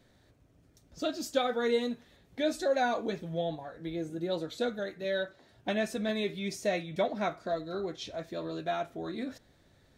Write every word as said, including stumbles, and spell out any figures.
So let's just dive right in. Gonna start out with Walmart because the deals are so great there. I know so many of you say you don't have Kroger, which I feel really bad for you.